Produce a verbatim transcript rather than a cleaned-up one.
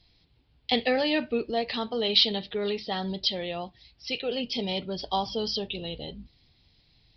An earlier bootleg compilation of Girly Sound material, Secretly Timid, was also circulated.